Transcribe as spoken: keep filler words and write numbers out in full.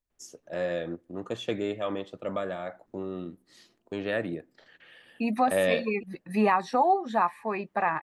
É, nunca cheguei realmente a trabalhar com, com engenharia. E você É, vi- viajou? Já foi para